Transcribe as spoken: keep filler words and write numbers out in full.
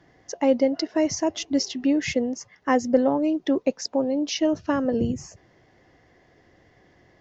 identify such distributions as belonging to exponential families.